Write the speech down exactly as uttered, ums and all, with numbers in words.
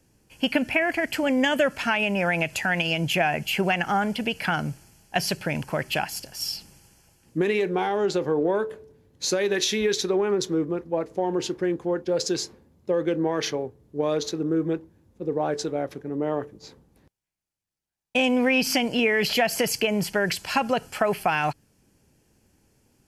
He compared her to another pioneering attorney and judge who went on to become a Supreme Court justice. Many admirers of her work say that she is to the women's movement what former Supreme Court Justice Thurgood Marshall was to the movement for the rights of African Americans. In recent years, Justice Ginsburg's public profile